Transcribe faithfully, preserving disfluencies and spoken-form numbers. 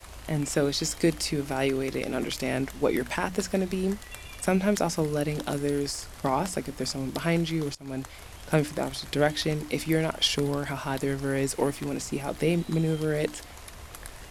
And so it's just good to evaluate it and understand what your path is going to be. Sometimes also letting others cross, like if there's someone behind you or someone coming from the opposite direction, if you're not sure how high the river is or if you want to see how they maneuver it,